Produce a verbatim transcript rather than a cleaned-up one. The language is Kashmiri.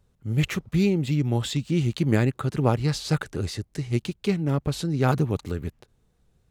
مےٚ چھ بیم ز یہ موسیقی ہیٚکہ میانہ خٲطرٕ واریاہ سخت ٲستھ تہٕ ہیٚکہ کینٛہہ ناپسند یادٕ وۄتلٲوتھ۔